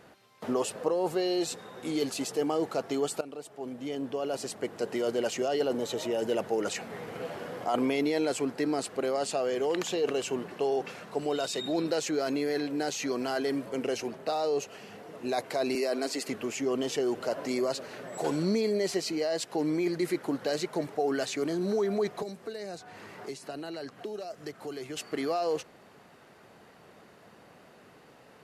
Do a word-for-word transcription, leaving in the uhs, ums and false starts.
Los profes y el sistema educativo están respondiendo a las expectativas de la ciudad y a las necesidades de la población. Armenia en las últimas pruebas Saber once resultó como la segunda ciudad a nivel nacional en, en resultados. La calidad en las instituciones educativas, con mil necesidades, con mil dificultades y con poblaciones muy, muy complejas, están a la altura de colegios privados.